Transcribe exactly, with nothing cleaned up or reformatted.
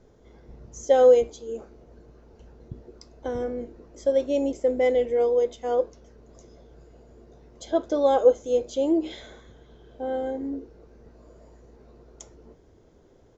so itchy. Um, so they gave me some Benadryl, which helped. Which helped a lot with the itching. Um,